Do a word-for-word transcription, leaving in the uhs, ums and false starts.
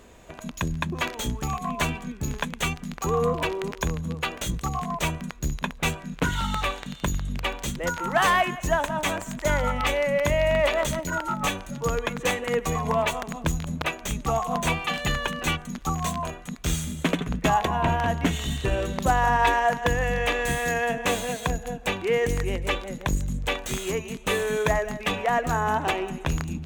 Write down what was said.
Let righteous stand for each and everyone, because God is the Father, yes, yes, Creator and the Almighty.